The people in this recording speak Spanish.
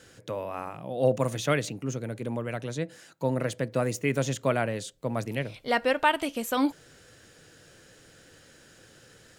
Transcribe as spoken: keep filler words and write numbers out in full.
A, o profesores incluso que no quieren volver a clase con respecto a distritos escolares con más dinero. La peor parte es que son